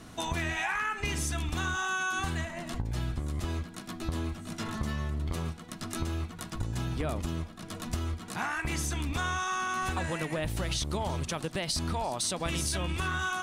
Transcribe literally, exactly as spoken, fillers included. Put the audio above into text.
Oh yeah, I need some money. Yo, I need some money. I wanna wear fresh scones, drive the best car, so I need some money.